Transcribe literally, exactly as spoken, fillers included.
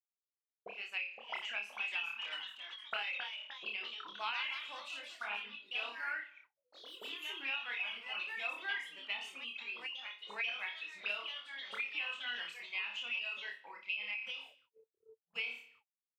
because I, I trust my doctor. But, you know, live cultures from yogurt, even from yogurt, yogurt is the best thing you can eat. Great breakfast. Yogurt, Greek yogurt, or some natural yogurt, organic, with